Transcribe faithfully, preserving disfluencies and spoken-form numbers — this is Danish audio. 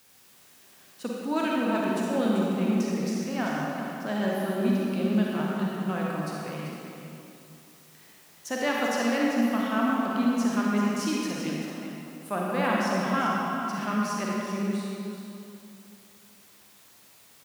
Så burde du have betroet mine penge til vækstfærden, så jeg havde fået mit igen med rente, når jeg kom tilbage. Tag derfor talenten fra ham og giv den til ham med de ti talenter. For enhver, som har, til ham skal det gives.